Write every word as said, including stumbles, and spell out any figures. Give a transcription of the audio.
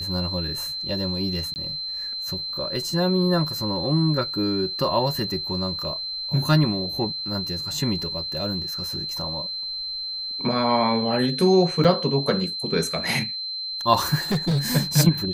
なるほどです。いや、でもいいですね。そっか。え、ちなみになんかその音楽と合わせてこうなんか、他にもほ、なんていうんですか、趣味とかってあるんですか、鈴木さんは。まあ、割とフラッとどっかに行くことですかね。あ、シンプル。